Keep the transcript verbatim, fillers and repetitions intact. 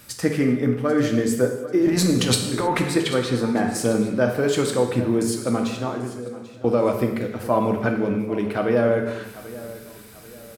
ticking implosion is that it isn't just the goalkeeper situation is a mess. Um, their first choice goalkeeper was a Manchester United, although I think a far more dependable one, Willy Caballero.